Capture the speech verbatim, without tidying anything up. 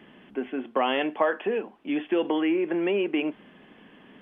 This is Brian, part two. You still believe in me being...